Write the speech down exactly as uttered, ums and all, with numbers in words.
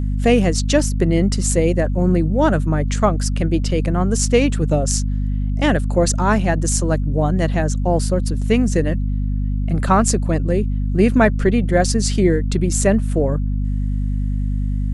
Faye has just been in to say that only one of my trunks can be taken on the stage with us. And of course I had to select one that has all sorts of things in it, and consequently leave my pretty dresses here to be sent for